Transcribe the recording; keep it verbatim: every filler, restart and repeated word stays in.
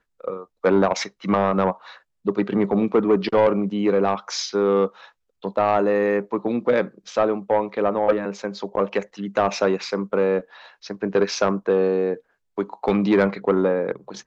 eh, quella settimana, ma dopo i primi comunque due giorni di relax eh, totale, poi comunque sale un po' anche la noia, nel senso qualche attività, sai, è sempre, sempre interessante poi condire anche quelle, queste